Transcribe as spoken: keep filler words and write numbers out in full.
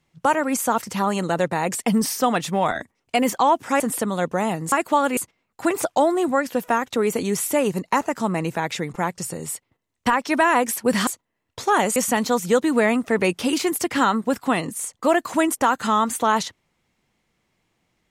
buttery soft Italian leather bags, and so much more. And is all priced in similar brands. High quality. Quince only works with factories that use safe and ethical manufacturing practices. Pack your bags with plus essentials you'll be wearing for vacations to come with Quince. Go to quince dot com slash